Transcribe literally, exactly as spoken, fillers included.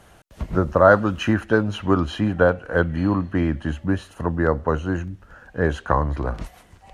The tribal chieftains will see that and you'll be dismissed from your position as councillor.